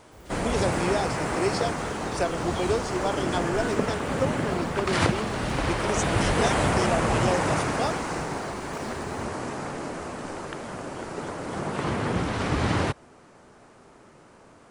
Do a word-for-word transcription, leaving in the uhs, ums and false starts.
Muchas actividades, entre ellas se recuperó y se va a reinaugurar el gran auditorio de Cristina de la comunidad de la ciudad.